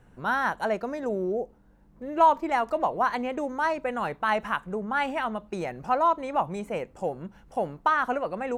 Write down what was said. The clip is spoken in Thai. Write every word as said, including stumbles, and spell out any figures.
มากอะไรก็ไม่รู้รอบที่แล้วก็บอกว่าอันนี้ดูไหม้ไปหน่อยปลายผักดูไหม้ให้เอามาเปลี่ยนพอรอบนี้บอกมีเศษผมผมป้าเขาเลยบอกก็ไม่รู้